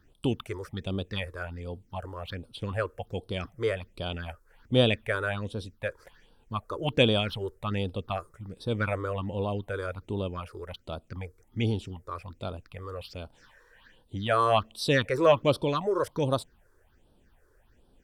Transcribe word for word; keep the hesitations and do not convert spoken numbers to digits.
tutkimus, mitä me tehdään, niin on varmaan sen, se on helppo kokea mielekkäänä ja, mielekkäänä ja on se sitten vaikka uteliaisuutta, niin tota, sen verran me ollaan, ollaan uteliaita tulevaisuudesta, että mi, mihin suuntaan se on tällä hetkellä menossa. Ja, ja sen jälkeen silloin, kun ollaan murroskohdassa,